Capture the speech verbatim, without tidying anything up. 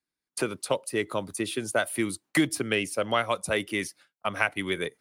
to the top tier competitions. That feels good to me. So my hot take is I'm happy with it.